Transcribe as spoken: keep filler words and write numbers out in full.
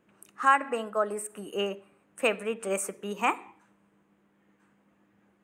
हर Bengalis की ये favourite recipe है।